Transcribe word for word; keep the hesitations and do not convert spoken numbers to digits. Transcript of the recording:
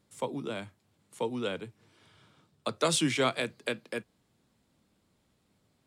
får ud af, får ud af det. Og der synes jeg, at, at, at